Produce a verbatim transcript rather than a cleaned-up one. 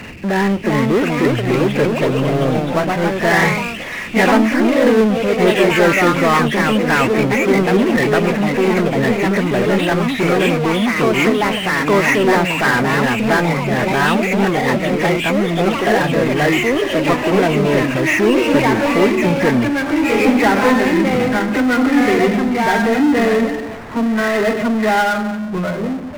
Ban từng bước được hiểu sự cội nguồn qua thơ ca. Nhà văn Thắng Lương theo tê vê Sài Gòn cao tàu cùng phương đóng ngày ba mươi tháng tư năm một nghìn chín trăm bảy mươi lăm, sinh lên bốn tuổi. Cô Sela Phạm là văn nhà báo năm một nghìn chín trăm tám mươi mốt tại Adelaide và cũng là người khởi xướng và điều phối chương trình. Xin chào quý vị, cảm ơn quý vị đã đến đây hôm nay để tham gia buổi